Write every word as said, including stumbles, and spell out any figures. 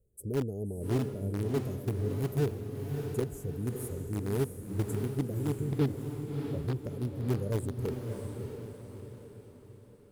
میں نامعلوم پہاڑیوں میں داخل ہو رہے تھے جب شدید سردی میں بجلی کی لائنیں ٹوٹ گئی اور ہم تاریکی میں غرق تھے۔